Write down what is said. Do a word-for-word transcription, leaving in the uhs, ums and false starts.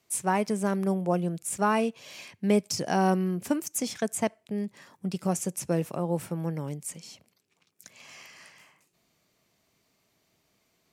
zweite Sammlung, Volume zwei mit ähm, fünfzig Rezepten und die kostet zwölf Euro fünfundneunzig.